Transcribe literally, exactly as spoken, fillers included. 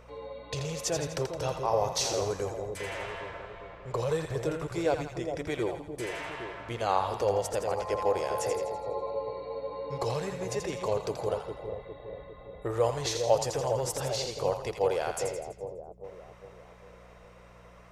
টিনের চালে ধূপধাপ আওয়াজ শুরু হলো। ঘরের ভেতরে ঢুকেই আবির দেখতে পেল বিনা আহত অবস্থায় মাটিতে পড়ে আছে। ঘরের মেঝেতেই গর্ত খোঁড়া। রমেশ অচেতন অবস্থায় সেই গর্তে পড়ে আছে।